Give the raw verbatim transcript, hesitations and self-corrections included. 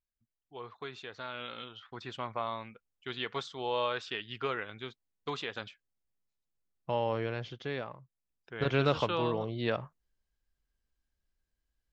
我会写上呃夫妻双方的，就是也不说写一个人，就都写上去。哦，原来是这样，那对，就真的很不是说容易啊。